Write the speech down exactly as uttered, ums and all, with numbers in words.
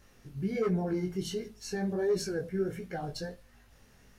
Biemolitici sembra essere più efficace